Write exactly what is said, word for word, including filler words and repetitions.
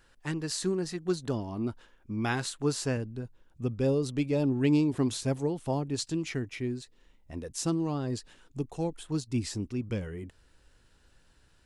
and as soon as it was dawn, Mass was said, the bells began ringing from several far-distant churches, and at sunrise the corpse was decently buried.